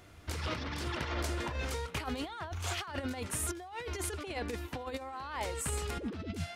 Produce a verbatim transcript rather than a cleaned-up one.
Coming up, how to make snow disappear before your eyes.